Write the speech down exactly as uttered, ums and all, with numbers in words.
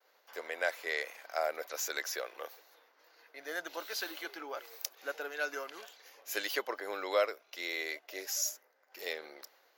de homenaje a nuestra selección, ¿no? Intendente, ¿por qué se eligió este lugar, la terminal de ómnibus? Se eligió porque es un lugar que, que es... Que,